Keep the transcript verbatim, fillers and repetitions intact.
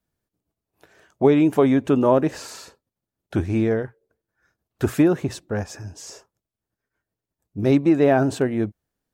waiting for you to notice, to hear, to feel His presence. Maybe the answer you've